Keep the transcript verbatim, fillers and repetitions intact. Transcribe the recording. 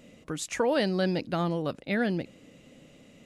Troy and Lynn McDonald of Aaron McDonald